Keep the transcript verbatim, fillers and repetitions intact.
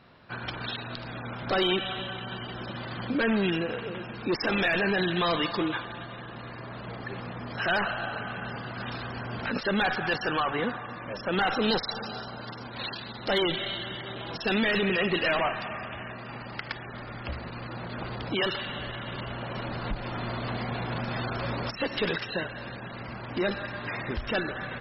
طيب من يسمع لنا الماضي كله؟ ها أنت سمعت الدرس الماضي؟ ها؟ سمعت النص. طيب سمع لي من عند الإعراب. يلا سكر الكتاب، يلا اتكلم.